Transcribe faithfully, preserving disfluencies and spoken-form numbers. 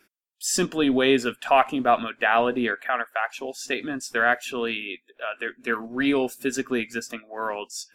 simply ways of talking about modality or counterfactual statements. They're actually uh, they're they're real physically existing worlds